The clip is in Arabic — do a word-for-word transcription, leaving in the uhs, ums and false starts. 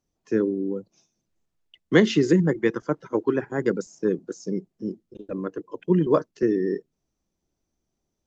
و... ماشي، ذهنك بيتفتح وكل حاجة، بس بس م- م- لما تبقى طول الوقت